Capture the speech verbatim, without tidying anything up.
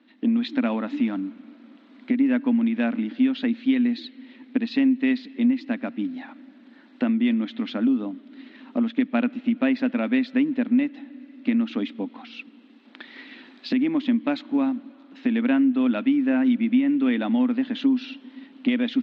en nuestra oración, querida comunidad religiosa y fieles presentes en esta capilla. También nuestro saludo a los que participáis a través de Internet, que no sois pocos. Seguimos en Pascua celebrando la vida y viviendo el amor de Jesús, que resucitó